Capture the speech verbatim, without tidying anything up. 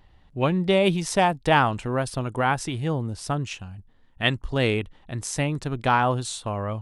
One day he sat down to rest on a grassy hill in the sunshine, and played and sang to beguile his sorrow.